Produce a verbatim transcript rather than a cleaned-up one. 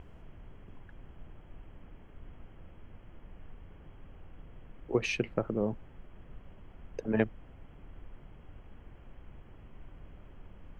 وش الفخذ اهو. تمام.